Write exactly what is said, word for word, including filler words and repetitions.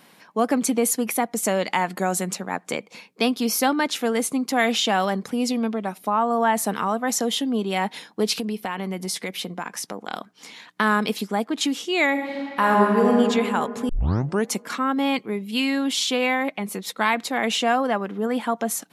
Welcome to this week's episode of Girls Interrupted. Thank you so much for listening to our show, and please remember to follow us on all of our social media, which can be found in the description box below. Um, if you like what you hear, uh, we really need your help. Please remember to comment, review, share, and subscribe to our show. That would really help us